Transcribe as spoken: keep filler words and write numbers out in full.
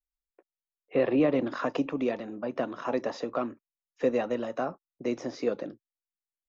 Herriaren jakituriaren baitan jarrita zeukan, fedea dela eta, deitzen zioten.